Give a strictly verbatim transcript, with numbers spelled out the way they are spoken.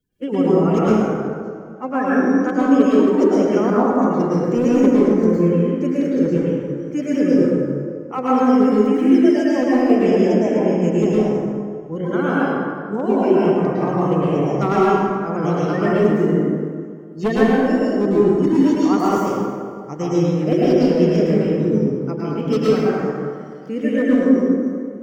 ஒரு மாளிகை. அவள் தன்னுடைய குடும்பத்தை காப்பாற்றுவது திருடுவது திருடுவது அவளுக்கு திருடுவதை தெரியாது. ஒரு நாள் நோய்வாய்ப்பட்ட அவளுடைய தாய் அவளை அழைத்து, எனக்கு ஒரு இறுதி ஆசை, அதை நிறைவேற்ற வேண்டும் அப்படின்னு கேட்கிறார். திருடனும்